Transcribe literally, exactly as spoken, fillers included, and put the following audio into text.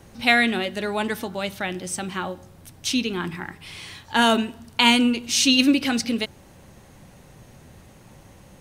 paranoid that her wonderful boyfriend is somehow cheating on her. Um, and she even becomes convinced